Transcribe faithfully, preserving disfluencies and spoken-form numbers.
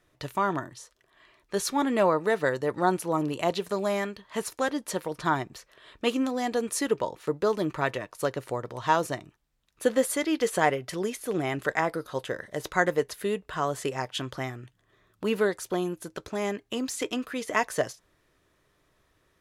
to farmers. The Swannanoa River that runs along the edge of the land has flooded several times, making the land unsuitable for building projects like affordable housing. So the city decided to lease the land for agriculture as part of its Food Policy Action Plan. Weaver explains that the plan aims to increase access